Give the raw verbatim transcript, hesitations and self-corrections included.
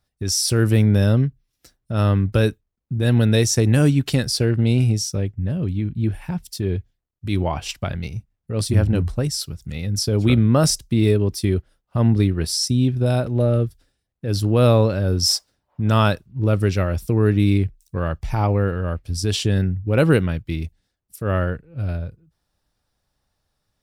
is serving them. Um, but then when they say, no, you can't serve me, he's like, no, you you have to be washed by me, or else you have mm-hmm. no place with me. And so That's we right. must be able to humbly receive that love, as well as not leverage our authority or our power or our position, whatever it might be, for our uh,